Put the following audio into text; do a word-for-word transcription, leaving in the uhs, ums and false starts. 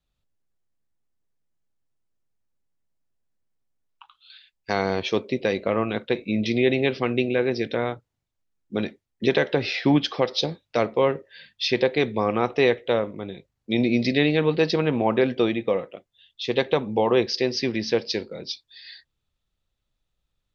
হ্যাঁ, সত্যি তাই। কারণ একটা ইঞ্জিনিয়ারিং এর ফান্ডিং লাগে, যেটা মানে যেটা একটা হিউজ খরচা। তারপর সেটাকে বানাতে একটা মানে ইঞ্জিনিয়ারিং এর বলতে হচ্ছে মানে মডেল তৈরি করাটা, সেটা একটা বড় এক্সটেন্সিভ রিসার্চের কাজ।